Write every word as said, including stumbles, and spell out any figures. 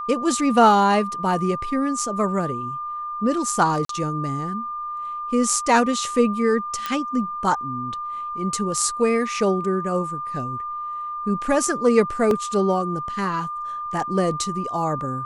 It was revived by the appearance of a ruddy, middle-sized young man, his stoutish figure tightly buttoned into a square-shouldered overcoat, who presently approached along the path that led to the arbor.